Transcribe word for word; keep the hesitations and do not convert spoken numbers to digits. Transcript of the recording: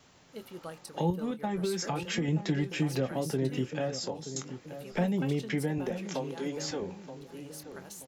If you'd like to Although divers are trained to retrieve the alternative air source, panic may prevent them from doing so.